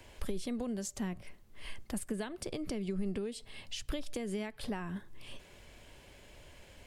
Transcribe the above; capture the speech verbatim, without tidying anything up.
Gespräch im Bundestag. Das gesamte Interview hindurch spricht er sehr klar.